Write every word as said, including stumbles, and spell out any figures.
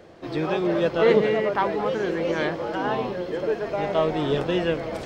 जिउँदै उयो त टाउको मात्रै हेर्दै क्या यो त हेर्दै छ